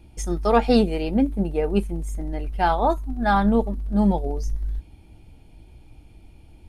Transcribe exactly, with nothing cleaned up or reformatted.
تروح يدريمن تنقاويت نسن الكاغض نا نومغوز